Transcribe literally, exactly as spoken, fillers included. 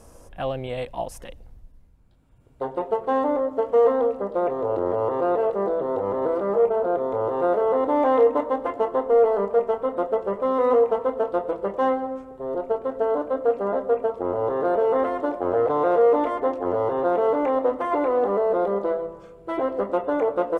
L M E A Allstate.